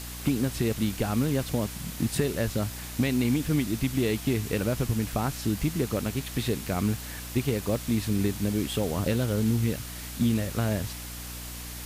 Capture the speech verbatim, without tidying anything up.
gener til at blive gammel. Jeg tror selv, altså mændene i min familie, de bliver ikke, eller i hvert fald på min fars side, de bliver godt nok ikke specielt gamle. Det kan jeg godt blive sådan lidt nervøs over allerede nu her i en alder af